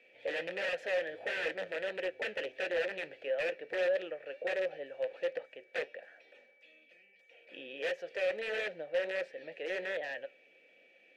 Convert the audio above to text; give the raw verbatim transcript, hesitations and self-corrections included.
El anime basado en el juego del mismo nombre cuenta la historia de un investigador que puede ver los recuerdos de los objetos que toca. Y eso es todo, amigos, nos vemos el mes que viene. Ah, no.